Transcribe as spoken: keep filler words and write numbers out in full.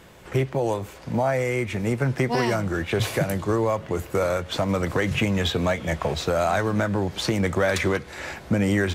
People of my age and even people wow. younger just kind of grew up with uh, some of the great genius of Mike Nichols. Uh, I remember seeing The Graduate many years